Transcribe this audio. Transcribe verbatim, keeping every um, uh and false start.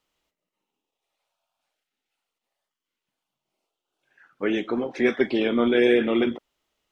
Oye, ¿cómo? Fíjate que yo no le, no le